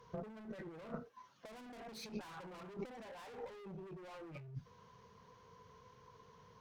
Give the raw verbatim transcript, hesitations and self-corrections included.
com a emprenedor, poden participar com a grup de treball o individualment.